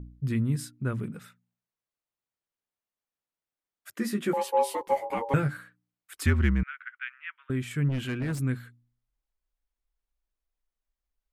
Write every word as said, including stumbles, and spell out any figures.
Денис Давыдов. В тысяча восьмисотых годах, в те времена, когда не было еще ни железных,